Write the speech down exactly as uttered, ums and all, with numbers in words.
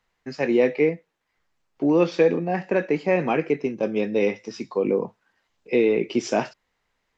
pensaría que pudo ser una estrategia de marketing también de este psicólogo. Eh, quizás